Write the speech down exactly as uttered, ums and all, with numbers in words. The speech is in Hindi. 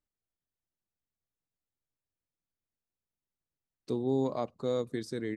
तो वो आपका फिर से